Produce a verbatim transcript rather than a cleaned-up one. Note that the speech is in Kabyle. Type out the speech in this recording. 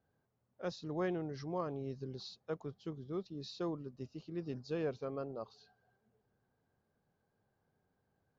Aselway n unejmuɛ n yidles akked tugdut yessawel-d i tikli di Lezzayer tamaneɣt.